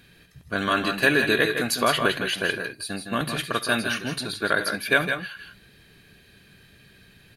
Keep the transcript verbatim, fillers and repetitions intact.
Wenn man die Teller direkt ins Waschbecken stellt, sind neunzig Prozent des Schmutzes bereits entfernt